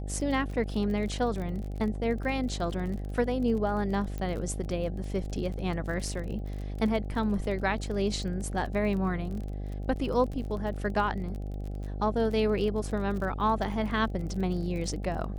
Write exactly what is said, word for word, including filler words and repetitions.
Soon after came their children, and their grandchildren, for they knew well enough that it was the day of the fiftieth anniversary, and had come with their gratulations that very morning. But the old people had forgotten it, although they were able to remember all that had happened many years ago.